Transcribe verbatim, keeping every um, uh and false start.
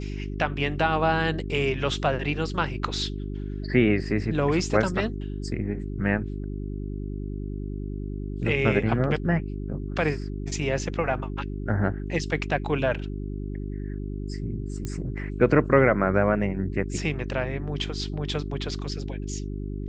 También daban eh, Los Padrinos Mágicos. Sí, sí, sí, ¿Lo por viste supuesto. también? Sí, sí, man. Los Eh, a mí me padrinos mágicos. parecía ese programa Ajá. espectacular. Sí, sí, sí. ¿Qué otro programa daban en Sí, Jetix? me trae muchos, muchos, muchas cosas buenas.